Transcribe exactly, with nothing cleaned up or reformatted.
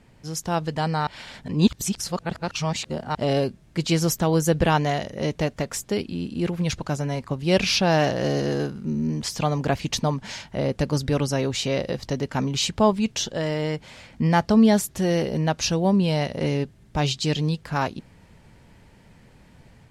Została wydana gdzie zostały zebrane te teksty i, i również pokazane jako wiersze. Stroną graficzną tego zbioru zajął się wtedy Kamil Sipowicz. Natomiast na przełomie października i